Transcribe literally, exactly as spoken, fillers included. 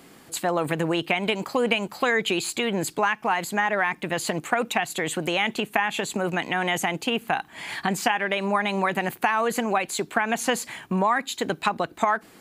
Over the weekend, including clergy, students, Black Lives Matter activists and protesters with the anti-fascist movement known as Antifa. On Saturday morning, more than a thousand white supremacists marched to the public park.